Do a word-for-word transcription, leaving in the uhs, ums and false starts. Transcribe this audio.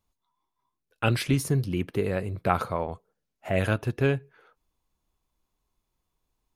Anschließend lebte er in Dachau, heiratete